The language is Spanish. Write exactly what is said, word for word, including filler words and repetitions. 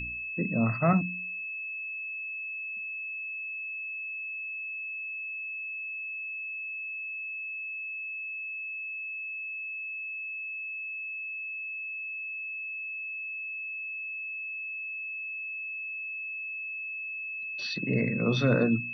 Sí, ajá. Sí, o sea, el